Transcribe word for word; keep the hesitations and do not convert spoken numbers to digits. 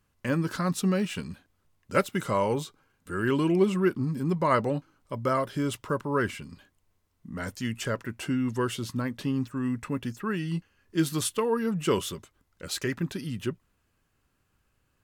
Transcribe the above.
and the consummation. That's because very little is written in the Bible about his preparation. Matthew chapter two, verses nineteen through twenty-three is the story of Joseph escaping to Egypt,